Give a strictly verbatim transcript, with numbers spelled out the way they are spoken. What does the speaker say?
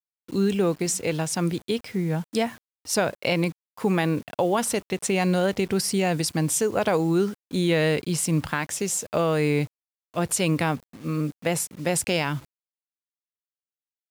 udelukkes, eller som vi ikke hører. Ja. Så Anne, kunne man oversætte det til, at noget af det, du siger, at hvis man sidder derude i, øh, i sin praksis og, øh, og tænker, hvad, hvad skal jeg